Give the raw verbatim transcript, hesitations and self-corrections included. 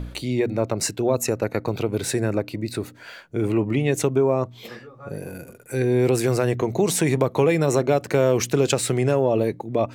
Jedna tam sytuacja taka kontrowersyjna dla kibiców w Lublinie, co była rozwiązanie konkursu i chyba kolejna zagadka, już tyle czasu minęło, ale Kuba